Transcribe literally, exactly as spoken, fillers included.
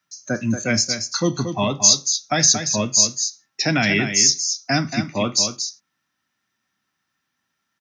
that infest copepods, isopods, ctenids, amphipods,